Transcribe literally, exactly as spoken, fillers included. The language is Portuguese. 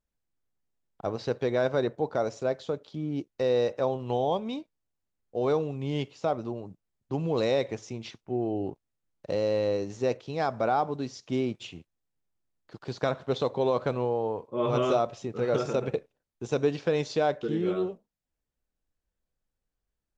Aí você vai pegar e vai ler, pô, cara, será que isso aqui é, é um nome ou é um nick, sabe? Do, do moleque, assim, tipo, é, Zequinha Brabo do skate. Que, que os caras que o pessoal coloca no, no Aham. WhatsApp, assim, tá ligado? Você saber, você saber diferenciar Tá ligado? aquilo.